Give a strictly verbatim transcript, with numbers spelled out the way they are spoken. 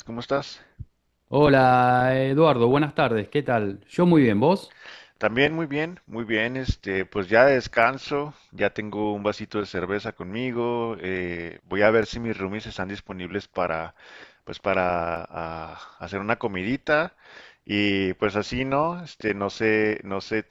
¿Cómo estás? Hola Eduardo, buenas tardes, ¿qué tal? Yo muy bien, ¿vos? También muy bien, muy bien. Este, pues ya descanso, ya tengo un vasito de cerveza conmigo. Eh, voy a ver si mis roomies están disponibles para, pues para ah, hacer una comidita. Y pues así, ¿no? Este, no sé, no sé